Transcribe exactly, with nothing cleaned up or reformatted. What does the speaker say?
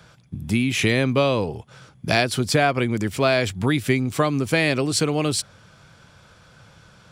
DeChambeau. That's what's happening with your flash briefing from the Fan. To listen to one of